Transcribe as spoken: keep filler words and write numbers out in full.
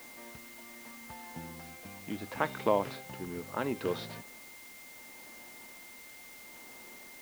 Use a tack cloth to remove any dust